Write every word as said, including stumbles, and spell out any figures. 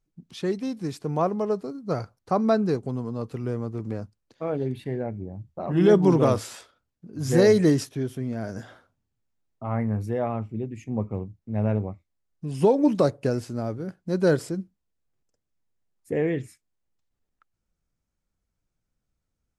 Şeydeydi işte, Marmara'da da tam ben de konumunu hatırlayamadım yani. Öyle bir şeylerdi ya. Tamam, Lüleburgaz. Lüleburgaz. Z Z. ile istiyorsun yani. Aynen, Z harfiyle düşün bakalım neler var. Zonguldak gelsin abi. Ne dersin? Severiz.